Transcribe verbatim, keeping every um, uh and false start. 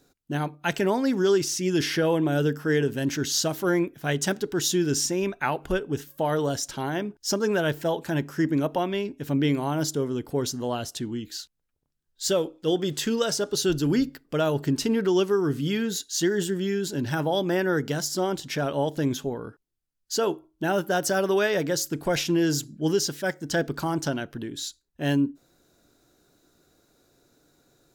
Now, I can only really see the show and my other creative ventures suffering if I attempt to pursue the same output with far less time, something that I felt kind of creeping up on me, if I'm being honest, over the course of the last two weeks. So, there will be two less episodes a week, but I will continue to deliver reviews, series reviews, and have all manner of guests on to chat all things horror. So, now that that's out of the way, I guess the question is, will this affect the type of content I produce? And